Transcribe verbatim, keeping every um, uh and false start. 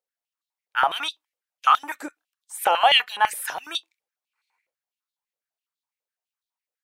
甘み、弾力、爽やかな酸味。